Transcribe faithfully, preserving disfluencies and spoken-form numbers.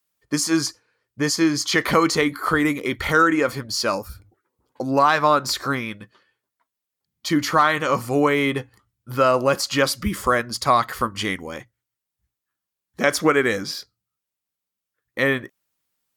This is this is Chakotay creating a parody of himself live on screen to try and avoid the let's just be friends talk from Janeway. That's what it is. And